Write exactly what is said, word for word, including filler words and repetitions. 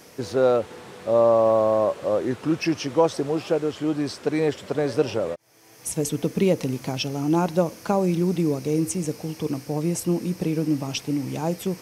Iz, uh, uh, uključujući goste muzičari s ljudi iz trinaest četrnaest država. Sve su to prijatelji, kaže Leonardo, kao i ljudi u Agenciji za kulturno-povijesnu i prirodnu baštinu u Jajcu,